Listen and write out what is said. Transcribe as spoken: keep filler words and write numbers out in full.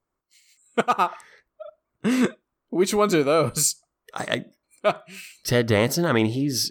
Which ones are those? I, I Ted Danson? I mean, he's